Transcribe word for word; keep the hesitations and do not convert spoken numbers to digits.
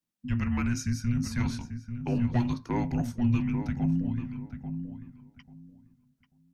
Yo permanecí silencioso, aun cuando estaba profundamente conmovido.